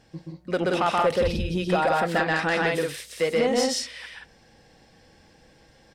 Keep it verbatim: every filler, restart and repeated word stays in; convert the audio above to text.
little pop that he, he got from that kind of fitness.